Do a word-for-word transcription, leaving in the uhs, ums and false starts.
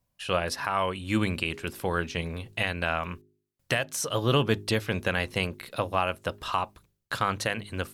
contextualize how you engage with foraging. And um, that's a little bit different than I think a lot of the pop content in the